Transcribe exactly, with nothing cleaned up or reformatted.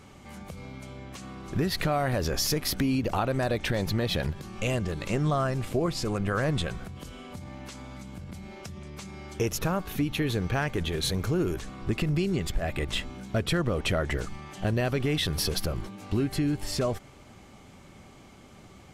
This car has a six-speed automatic transmission and an inline four-cylinder engine. Its top features and packages include the convenience package, a turbocharger, a navigation system, Bluetooth self